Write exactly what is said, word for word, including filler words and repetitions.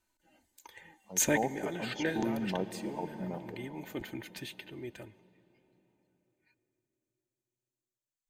Ein Zeige mir alle Schnellladestationen in einer Umgebung von fünfzig Kilometern.